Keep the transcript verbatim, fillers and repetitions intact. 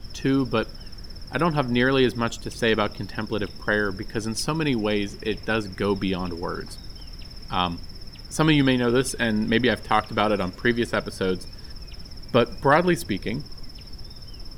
too, but I don't have nearly as much to say about contemplative prayer because in so many ways it does go beyond words. Um, some of you may know this, and maybe I've talked about it on previous episodes, but broadly speaking,